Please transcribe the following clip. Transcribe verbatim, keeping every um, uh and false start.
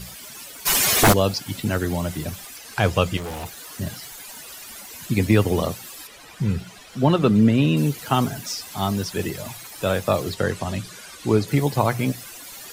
He loves each and every one of you. I love you all. Yes. You can feel the love. Hmm. One of the main comments on this video that I thought was very funny was people talking